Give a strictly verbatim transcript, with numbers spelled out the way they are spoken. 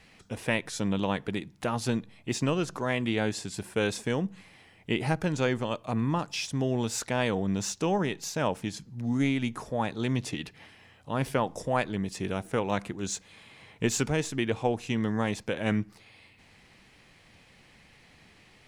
effects and the like, but it doesn't, it's not as grandiose as the first film. It happens over a much smaller scale, and the story itself is really quite limited. I felt quite limited. I felt like it was, it's supposed to be the whole human race, but um,